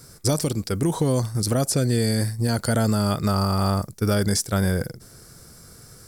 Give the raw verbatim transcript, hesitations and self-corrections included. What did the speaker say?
Zatvrnuté brucho, zvracanie, nejaká rana na teda jednej strane